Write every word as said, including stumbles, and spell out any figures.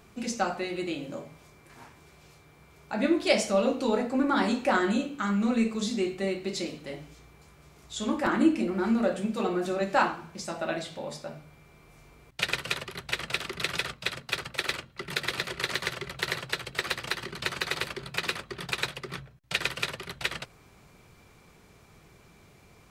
che state vedendo. Abbiamo chiesto all'autore come mai i cani hanno le cosiddette pecette. Sono cani che non hanno raggiunto la maggiore età, è stata la risposta.